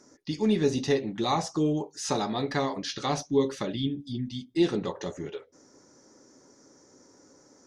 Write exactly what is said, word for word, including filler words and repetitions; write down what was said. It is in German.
Die Universitäten Glasgow, Salamanca und Straßburg verliehen ihm die Ehrendoktorwürde.